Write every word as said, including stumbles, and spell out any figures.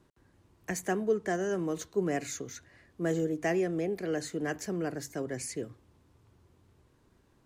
Està envoltada de molts comerços, majoritàriament relacionats amb la restauració.